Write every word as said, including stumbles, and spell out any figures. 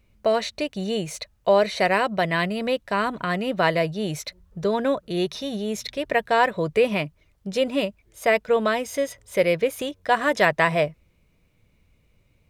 पौष्टिक यीस्ट और शराब बनाने में काम आने वाला यीस्ट दोनों एक ही यीस्ट के प्रकार होते हैं, जिन्हें सैक्रोमाइसिस सेरेविसी कहा जाता है।